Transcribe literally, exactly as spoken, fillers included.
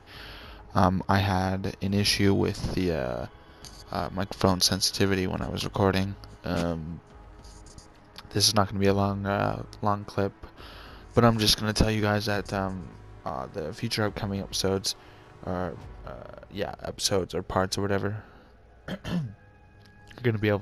Um, I had an issue with the uh, uh, microphone sensitivity when I was recording. Um, this is not going to be a long, uh, long clip, but I'm just going to tell you guys that um, uh, the future upcoming episodes, are, uh, yeah, episodes or parts or whatever, are going to be able